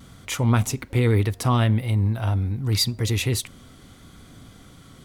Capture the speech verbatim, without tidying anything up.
traumatic period of time in um, recent British history.